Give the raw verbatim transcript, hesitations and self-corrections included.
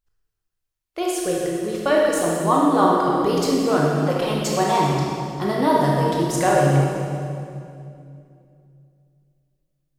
This week we focus on one long unbeaten run that came to an end and another that keeps going.